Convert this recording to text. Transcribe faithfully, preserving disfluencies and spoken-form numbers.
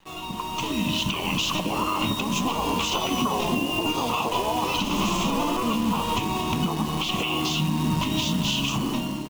Please don't squirm. Those ropes I know with a heart firm. No chance this is true.